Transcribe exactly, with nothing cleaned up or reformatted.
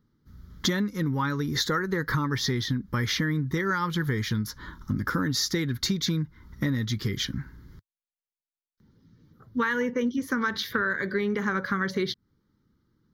Jen and Wiley started their conversation by sharing their observations on the current state of teaching and education. Wiley, thank you so much for agreeing to have a conversation